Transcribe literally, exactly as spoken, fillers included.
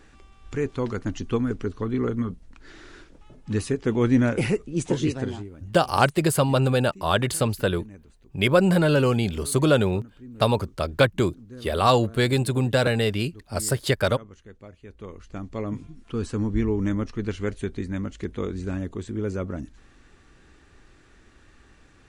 Pre toga, znači tome je prethodilo jedno deseta godina ఇస్తాజీవన. The ఆర్థిక సంబంధమైన audit సంస్థలు నిబంధనలలోని లొసుగులను తమకు తగ్గట్టు ఎలా ఉపయోగించుకుంటారనేది అసహ్యకరం.